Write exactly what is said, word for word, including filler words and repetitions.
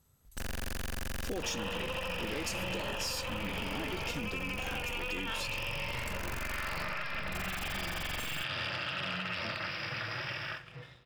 Fortunately, the rate of deaths in the United Kingdom have reduced.